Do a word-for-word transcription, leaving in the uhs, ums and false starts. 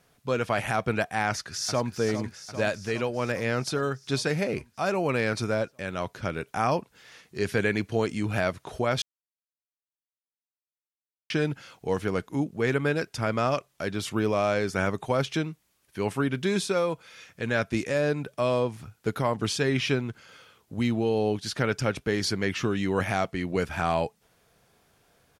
But if I happen to ask something ask some, that some, they don't want to answer, some, just say, hey, I don't want to answer that, and I'll cut it out. If at any point you have questions, or if you're like, ooh, wait a minute, time out, I just realized I have a question, feel free to do so. And at the end of the conversation, we will just kind of touch base and make sure you are happy with how